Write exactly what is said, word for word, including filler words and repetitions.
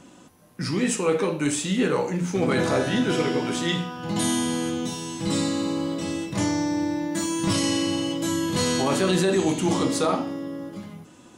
jouer sur la corde de Si. Alors une fois on va être à vide sur la corde de Si. On va faire des allers-retours comme ça.